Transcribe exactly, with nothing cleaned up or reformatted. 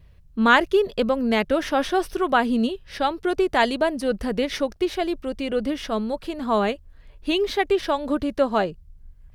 মার্কিন এবং ন্যাটো সশস্ত্র বাহিনী সম্প্রতি তালিবান যোদ্ধাদের শক্তিশালী প্রতিরোধের সম্মুখীন হওয়ায় হিংসাটি সংঘটিত হয়।